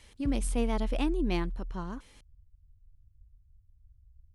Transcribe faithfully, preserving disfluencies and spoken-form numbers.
You may say that of any man, Papa.